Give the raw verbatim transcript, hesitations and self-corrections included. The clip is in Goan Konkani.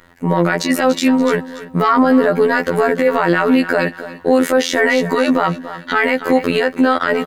मोगाची जावची म्हूण वामन रघुनाथ वर्दे वालावलीकर उर्फ शणै गोंयबाब हाणें खूब यत्न आनी